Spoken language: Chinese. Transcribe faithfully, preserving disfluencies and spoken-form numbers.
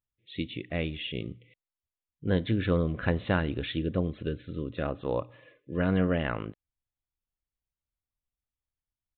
situation。那这个时候呢，我们看下一个是一个动词的词组，叫做 run around。